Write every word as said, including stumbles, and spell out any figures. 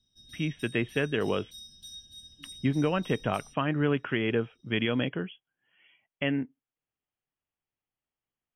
piece that they said there was, you can go on TikTok, find really creative video makers, and